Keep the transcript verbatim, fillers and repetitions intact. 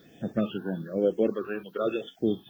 naše zemlje. Ovo je borba za jednu građansku